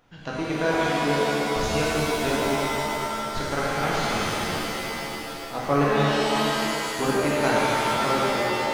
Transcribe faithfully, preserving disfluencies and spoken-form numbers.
Tapi kita juga siap untuk jadi sekeras-keras. Apalagi bertindak, apalagi